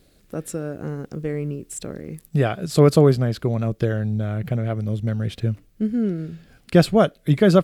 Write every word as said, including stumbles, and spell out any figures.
That's a, a, a very neat story. Yeah. So it's always nice going out there and uh, kind of having those memories too. Mm-hmm. Guess what? Are you guys up